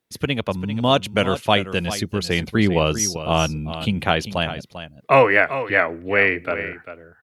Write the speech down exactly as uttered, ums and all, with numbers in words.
He's putting up a putting much up a better much fight better than a Super Saiyan three was, was on King Kai's King planet. planet. Oh yeah, oh yeah, way yeah, better. Way better.